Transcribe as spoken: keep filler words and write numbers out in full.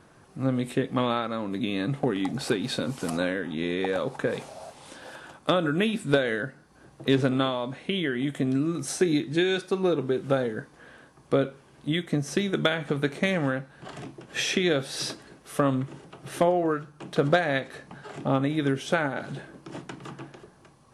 Let me kick my light on again where you can see something there. Yeah, okay. Underneath there is a knob here. You can see it just a little bit there. But you can see the back of the camera shifts from forward to back on either side.